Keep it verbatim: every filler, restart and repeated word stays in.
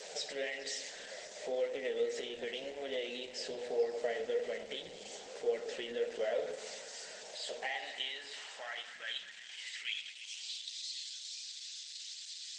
Students four की table से ये फिटिंग हो जाएगी। सो फोर फाइव ज़र ट्वेंटी, फोर थ्री ज़र twelve, so N is five by